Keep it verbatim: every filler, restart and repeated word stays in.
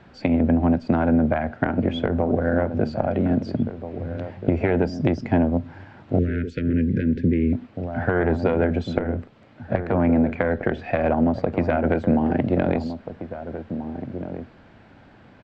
So even when it's not in the background, you're sort of aware of this audience, and you hear this, these kind of laughs. I wanted them to be heard as though they're just sort of echoing in the character's head, almost like he's out of his mind. You know, these